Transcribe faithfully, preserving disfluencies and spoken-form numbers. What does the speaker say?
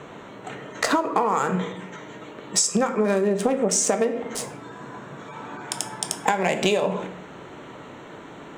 Come on. It's not twenty-four seven. I have an ideal.